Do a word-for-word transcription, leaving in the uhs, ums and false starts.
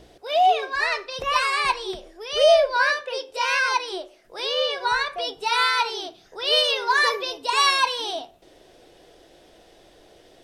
We want Big Daddy! We want Big Daddy! We want Big Daddy! We want Big Daddy!